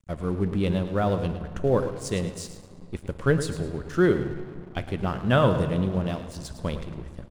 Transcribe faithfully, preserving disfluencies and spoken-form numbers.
however, would be an irrelevant retort, since, if the principle were true, I could not know that anyone else is acquainted with him.